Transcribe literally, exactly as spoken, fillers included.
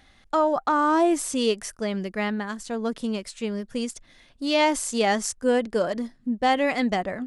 "Oh, I see," exclaimed the Grand Master, looking extremely pleased. "Yes, yes, good, good. Better and better.